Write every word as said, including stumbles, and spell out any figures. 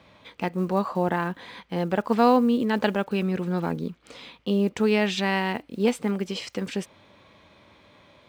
jakbym była chora. Brakowało mi i nadal brakuje mi równowagi. I czuję, że jestem gdzieś w tym wszystkim